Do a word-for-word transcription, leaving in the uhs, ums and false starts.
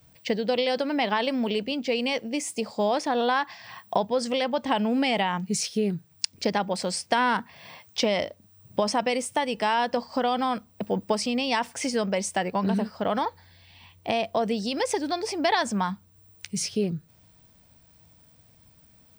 Και τούτο λέω το με μεγάλη μου λύπη και είναι δυστυχώς, αλλά όπως βλέπω τα νούμερα ισχύει. Και τα ποσοστά και πόσα περιστατικά το χρόνο, πώς είναι η αύξηση των περιστατικών mm-hmm. κάθε χρόνο, ε, οδηγεί με σε τούτο το συμπέρασμα. Ισχύει.